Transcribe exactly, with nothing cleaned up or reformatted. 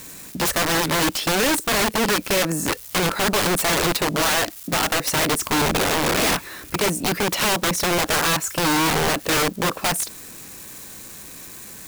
discovering who E T is, but I think it gives an incredible insight into what the other side is going to do anyway. Yeah. Because you can tell based on what they're asking and what their request